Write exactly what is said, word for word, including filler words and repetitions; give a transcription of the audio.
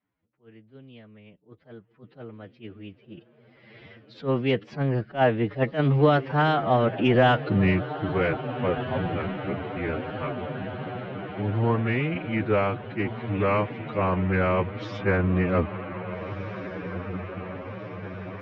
पूरी दुनिया में उथल-पुथल मची हुई थी। सोवियत संघ का विघटन हुआ था और इराक ने कुवैत पर हमला कर दिया था। उन्होंने इराक के खिलाफ कामयाब सैन्य